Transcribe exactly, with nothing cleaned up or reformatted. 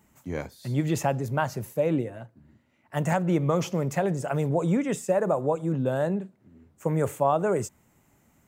Yes. And you've just had this massive failure. And to have the emotional intelligence, I mean, what you just said about what you learned from your father is